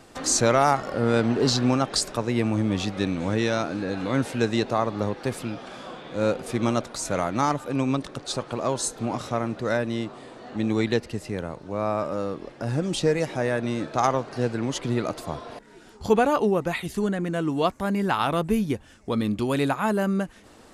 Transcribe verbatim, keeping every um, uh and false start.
الصراع من أجل مناقشة قضية مهمة جدا، وهي العنف الذي يتعرض له الطفل في مناطق الصراع. نعرف أن منطقة الشرق الأوسط مؤخرا تعاني من ويلات كثيرة، وأهم شريحة يعني تعرضت لهذا المشكل هي الأطفال. خبراء وباحثون من الوطن العربي ومن دول العالم